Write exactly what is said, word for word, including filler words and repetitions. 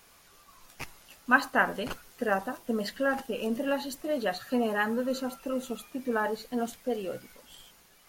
Más tarde, trata de mezclarse entre las estrellas generando desastrosos titulares en los periódicos.